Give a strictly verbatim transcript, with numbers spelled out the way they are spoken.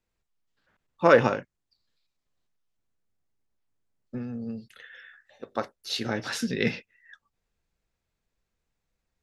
はいはい。うーん、やっぱ違いますね。